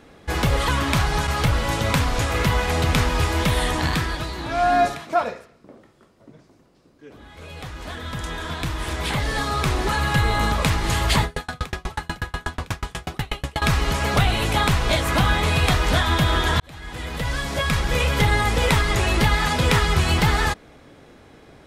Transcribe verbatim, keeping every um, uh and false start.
Cut it. Good.